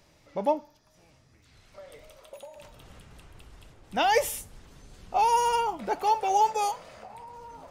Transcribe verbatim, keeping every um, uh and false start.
Bubble. Nice! Oh, the combo wombo!